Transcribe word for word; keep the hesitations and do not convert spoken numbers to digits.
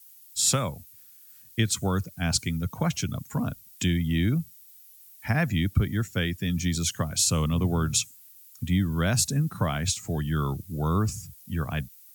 So it's worth asking the question up front. Do you, have you put your faith in Jesus Christ? So in other words, do you rest in Christ for your worth, your